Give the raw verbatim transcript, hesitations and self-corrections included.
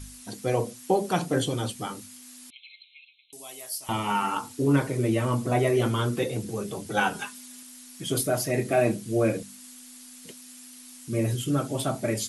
pero pocas personas van. Tú vayas a una que le llaman Playa Diamante en Puerto Plata. Eso está cerca del puerto. Mira, eso es una cosa preciosa.